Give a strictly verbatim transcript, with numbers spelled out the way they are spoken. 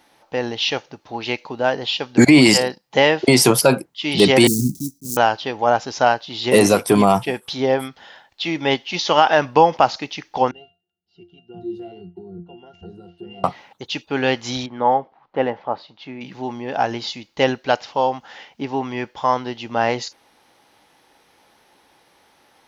appelle les chefs de projet codage, les chefs de oui, projet dev. Oui, c'est pour ça que tu gères les équipes. Voilà, tu, voilà, c'est ça. Tu gères exactement. Les équipes, tu es P M. Tu, mais tu seras un bon parce que tu connais ce qui doit déjà comment ça se fait. Et tu peux leur dire non, pour telle infrastructure, il vaut mieux aller sur telle plateforme, il vaut mieux prendre du MySQL.